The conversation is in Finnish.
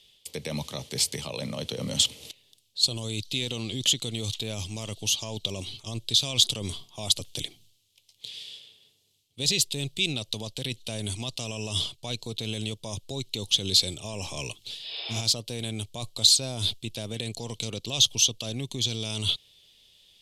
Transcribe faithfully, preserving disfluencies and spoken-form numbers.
demokraattisesti hallinnoituja myös. Sanoi tiedon yksikönjohtaja Markus Hautala. Antti Sahlström haastatteli. Vesistöjen pinnat ovat erittäin matalalla, paikoitellen jopa poikkeuksellisen alhaalla. Vähäsateinen pakkassää pitää veden korkeudet laskussa tai nykyisellään